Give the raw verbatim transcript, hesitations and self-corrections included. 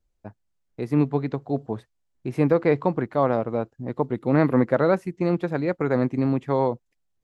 Es decir, muy poquitos cupos. Y siento que es complicado, la verdad. Es complicado. Un ejemplo, mi carrera sí tiene mucha salida, pero también tiene mucho,